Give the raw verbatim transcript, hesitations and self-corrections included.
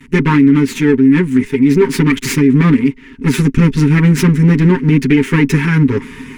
They're buying the most durable in everything is not so much to save money as for the purpose of having something they do not need to be afraid to handle.